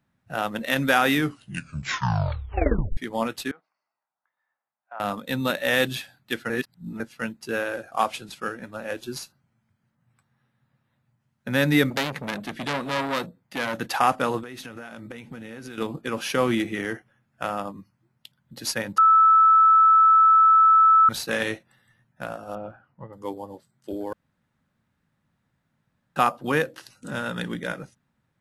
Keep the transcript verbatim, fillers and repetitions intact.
Um, an end value, you can choose if you wanted to. Um, inlet edge, different different uh, options for inlet edges. And then the embankment. If you don't know what uh, the top elevation of that embankment is, it'll it'll show you here. Um, just saying. I'm gonna say uh, we're gonna go one oh four. Top width. Uh, maybe we got a